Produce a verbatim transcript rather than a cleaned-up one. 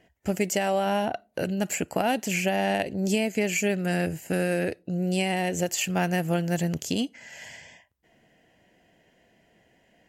powiedziała na przykład, że nie wierzymy w niezatrzymane wolne rynki,